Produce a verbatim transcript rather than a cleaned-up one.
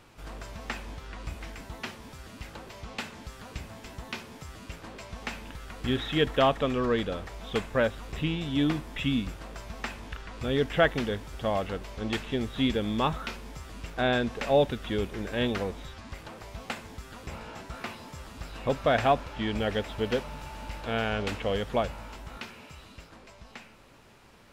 You see a dot on the radar, so press T U P. Now you're tracking the target and you can see the Mach and altitude in angles. Hope I helped you nuggets with it, and enjoy your flight.